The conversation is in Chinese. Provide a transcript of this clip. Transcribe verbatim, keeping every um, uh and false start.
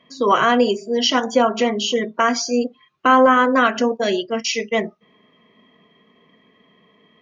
索阿里斯上校镇是巴西巴拉那州的一个市镇。